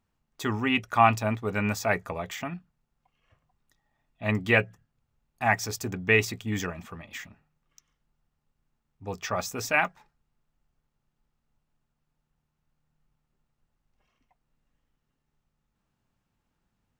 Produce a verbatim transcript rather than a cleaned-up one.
to read content within the site collection and get access to the basic user information. We'll trust this app.